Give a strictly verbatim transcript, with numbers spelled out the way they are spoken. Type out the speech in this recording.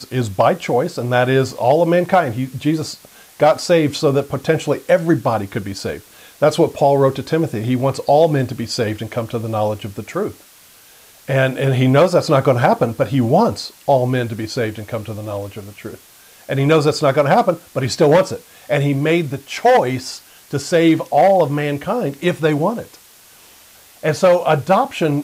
is by choice, and that is all of mankind. He, Jesus got saved so that potentially everybody could be saved. That's what Paul wrote to Timothy. He wants all men to be saved and come to the knowledge of the truth. And, and he knows that's not going to happen, but he wants all men to be saved and come to the knowledge of the truth. And he knows that's not going to happen, but he still wants it. And he made the choice to save all of mankind if they want it. And so adoption